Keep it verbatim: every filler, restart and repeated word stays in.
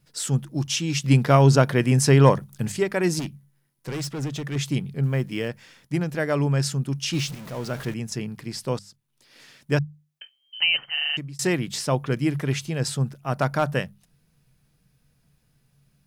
sunt uciși din cauza credinței lor. În fiecare zi, treisprezece creștini, în medie, din întreaga lume sunt uciși din cauza credinței în Hristos. De asemenea, biserici sau clădiri creștine sunt atacate.